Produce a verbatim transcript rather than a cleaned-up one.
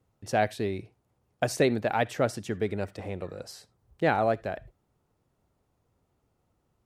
It's actually a statement that I trust that you're big enough to handle this. Yeah, I like that.